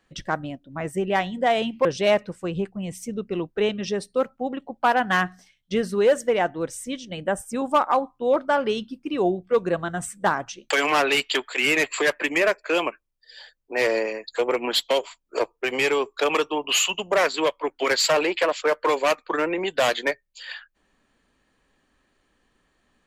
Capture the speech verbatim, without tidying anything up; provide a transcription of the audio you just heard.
medicamento, mas ele ainda é em projeto, foi reconhecido pelo Prêmio Gestor Público Paraná, diz o ex-vereador Sidney da Silva, autor da lei que criou o programa na cidade. Foi uma lei que eu criei, né, que foi a primeira Câmara, né, Câmara Municipal, a primeira Câmara do, do Sul do Brasil a propor essa lei, que ela foi aprovada por unanimidade, né?